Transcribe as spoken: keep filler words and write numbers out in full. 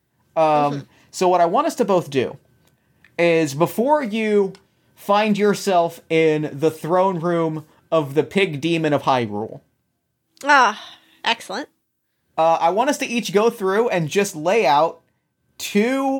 Um, mm-hmm. So what I want us to both do is, before you find yourself in the throne room of the pig demon of Hyrule. Ah, excellent. Uh, I want us to each go through and just lay out two